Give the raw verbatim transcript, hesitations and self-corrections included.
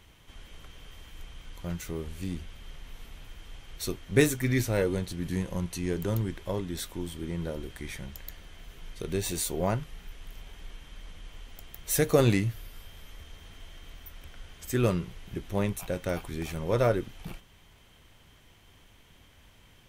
Control V. So basically this is how you're going to be doing until you're done with all the schools within that location. So this is one. Secondly, still on the point data acquisition, what are the